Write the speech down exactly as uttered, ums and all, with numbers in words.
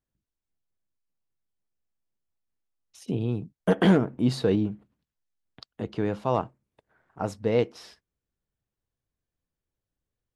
Sim, isso aí é que eu ia falar. As bets,